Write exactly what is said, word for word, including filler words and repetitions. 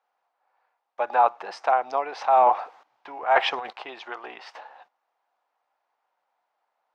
But now this time, notice how do action when key is released.